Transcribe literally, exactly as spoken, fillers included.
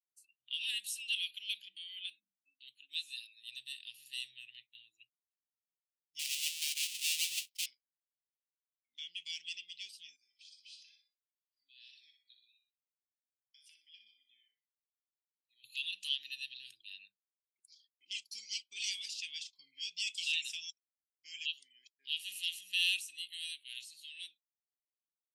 Ama hepsinde lakır lakır böyle dökülmez yani. Yine bir hafif eğim vermek lazım. Ya eğim veriyorum eyvallah da. Ben bir barmenin videosunu izlemiştim işte. Sen biliyor musun videoyu? Yok ama tahmin edebiliyorum yani. İlk, ilk böyle yavaş yavaş koyuyor. Diyor ki işte insanlar böyle ha, koyuyor. İşte. Hafif hafif eğersin. İlk öyle koyarsın. Sonra